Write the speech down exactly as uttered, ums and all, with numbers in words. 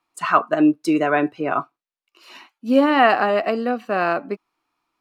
to help them do their own P R. Yeah, I, I love that.